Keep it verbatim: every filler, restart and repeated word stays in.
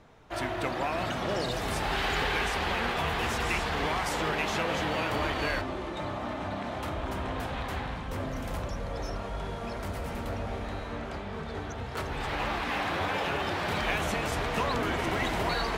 To Deron Holmes, the best player on this deep roster, and he shows you why right there. As his third three-pointer.